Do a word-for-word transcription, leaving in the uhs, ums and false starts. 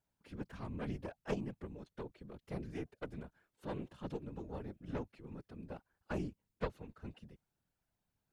ꯈꯤꯕ ꯊꯥ ꯃꯔꯤꯗ ꯑꯩꯅ ꯄ꯭ꯔꯃꯣꯠ ꯇꯧꯈꯤꯕ ꯀꯦꯟꯗꯤꯗꯦꯠ ꯑꯗꯨꯅ ꯐꯝ ꯊꯥꯗꯣꯛꯅꯕ ꯋꯥꯔꯦꯞ ꯂꯧꯈꯤꯕ ꯃꯇꯝꯗ ꯑꯩ ꯇꯧꯐꯝ ꯈꯪꯈꯤꯗꯦ꯫